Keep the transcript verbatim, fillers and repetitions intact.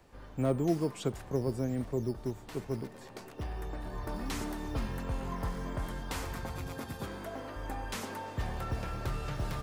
na długo przed wprowadzeniem produktów do produkcji.